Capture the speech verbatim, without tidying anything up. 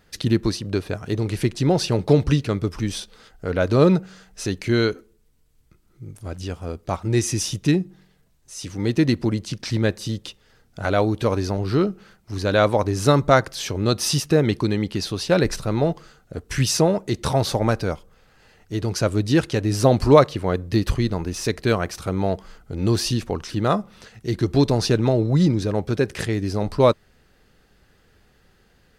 ce qu'il est possible de faire. Et donc effectivement, si on complique un peu plus euh, la donne, c'est que, on va dire euh, par nécessité, si vous mettez des politiques climatiques à la hauteur des enjeux, vous allez avoir des impacts sur notre système économique et social extrêmement euh, puissants et transformateurs. Et donc ça veut dire qu'il y a des emplois qui vont être détruits dans des secteurs extrêmement nocifs pour le climat et que potentiellement, oui, nous allons peut-être créer des emplois